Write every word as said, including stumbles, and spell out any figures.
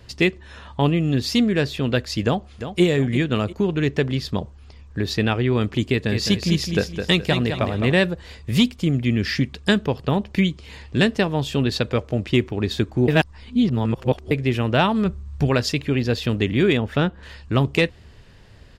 en une simulation d'accident et a eu lieu dans la cour de l'établissement. Le scénario impliquait un cycliste incarné par un élève, victime d'une chute importante, puis l'intervention des sapeurs-pompiers pour les secours, avec des gendarmes pour la sécurisation des lieux et enfin l'enquête